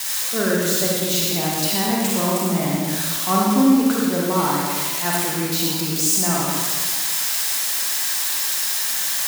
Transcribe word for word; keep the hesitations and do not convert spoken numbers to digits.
urged that he should have ten or twelve men on whom he could rely after reaching deep snow.